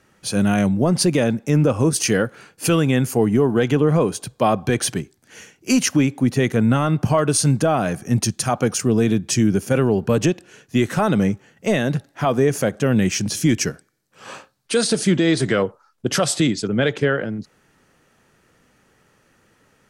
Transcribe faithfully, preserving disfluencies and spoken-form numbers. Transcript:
And I am once again in the host chair, filling in for your regular host, Bob Bixby. Each week, we take a nonpartisan dive into topics related to the federal budget, the economy, and how they affect our nation's future. Just a few days ago, the trustees of the Medicare and